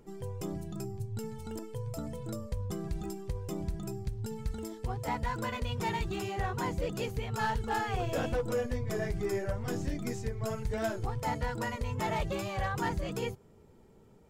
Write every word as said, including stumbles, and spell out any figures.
Mutana gwenengala gira masigisi malbae. Mutana gwenengala gira masigisi malgal. Mutana gwenengala gira masigisi